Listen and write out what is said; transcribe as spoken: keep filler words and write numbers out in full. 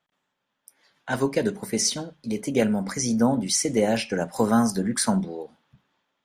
Avocat de profession, il est également président du C D H de la province de Luxembourg.